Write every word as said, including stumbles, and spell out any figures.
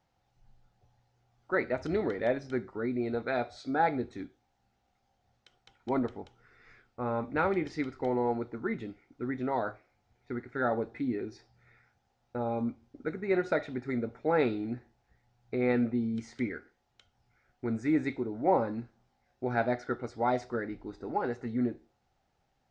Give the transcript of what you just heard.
Great, that's a numerator. That is the gradient of f's magnitude. Wonderful. Um, now we need to see what's going on with the region, the region R, so we can figure out what P is. Um, look at the intersection between the plane and the sphere. When z is equal to one, we'll have x squared plus y squared equals to one. That's the unit